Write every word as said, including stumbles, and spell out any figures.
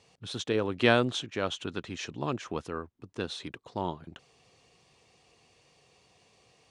Missus Dale again suggested that he should lunch with her, but this he declined.